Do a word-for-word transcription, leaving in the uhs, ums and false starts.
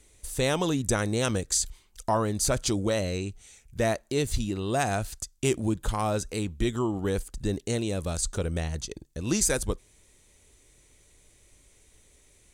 family dynamics are in such a way that if he left, it would cause a bigger rift than any of us could imagine. At least that's what